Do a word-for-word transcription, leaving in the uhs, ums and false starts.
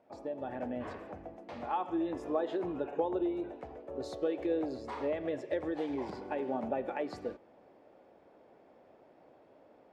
Then they had an answer for me. After the installation, the quality, the speakers, the ambience, everything is A one. They've aced it.